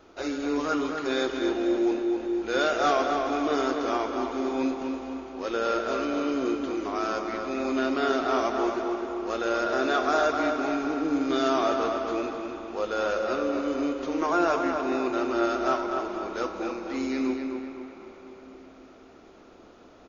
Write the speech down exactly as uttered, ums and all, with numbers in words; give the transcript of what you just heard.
أيها الكافرون لا أعبد ما تعبدون ولا أنتم عابدون ما أعبد ولا أنا عابد ما عبدتم ولا أنتم عابدون ما أعبد لكم دينكم